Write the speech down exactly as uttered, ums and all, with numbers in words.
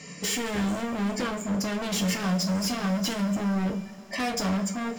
是英国政府在历史上曾向建筑开凿出